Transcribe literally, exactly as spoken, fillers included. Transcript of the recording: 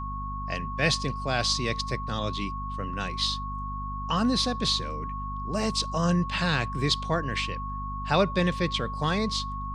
and best-in-class C X technology from NICE. On this episode, let's unpack this partnership, how it benefits our clients,